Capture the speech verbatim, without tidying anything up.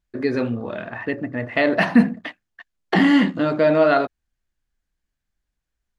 جزم وحالتنا كانت حال. لما كنا نقعد على